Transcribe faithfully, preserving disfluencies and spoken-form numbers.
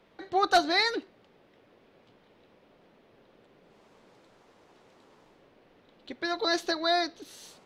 putas, ven. ¿Qué pedo con este güey?